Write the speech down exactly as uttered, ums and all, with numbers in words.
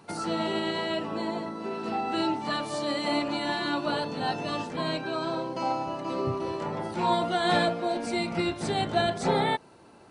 Wierny bym zawsze miała dla każdego słowa pociechy, przebaczenia.